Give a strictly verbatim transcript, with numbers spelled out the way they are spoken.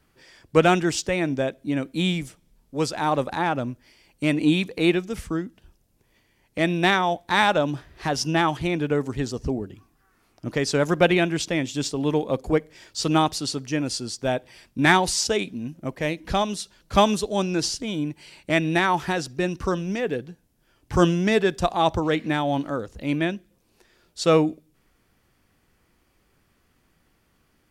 But understand that, you know, Eve was out of Adam, and Eve ate of the fruit, and now Adam has now handed over his authority. Okay, so everybody understands, just a little, a quick synopsis of Genesis, that now Satan, okay, comes, comes on the scene and now has been permitted, permitted to operate now on earth. Amen? So,